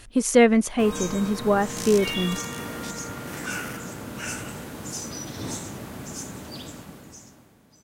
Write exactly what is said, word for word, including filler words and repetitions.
His servants hated and his wife feared him.